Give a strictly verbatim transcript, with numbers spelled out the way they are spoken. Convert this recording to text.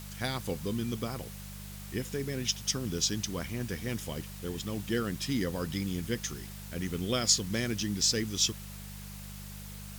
half of them in the battle. If they managed to turn this into a hand-to-hand fight, there was no guarantee of Ardenian victory, and even less of managing to save the